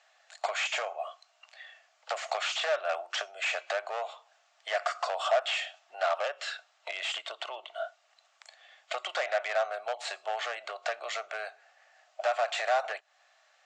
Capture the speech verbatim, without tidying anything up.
Kościoła. To w Kościele uczymy się tego, jak kochać, nawet jeśli to trudne. To tutaj nabieramy mocy Bożej do tego, żeby dawać radę,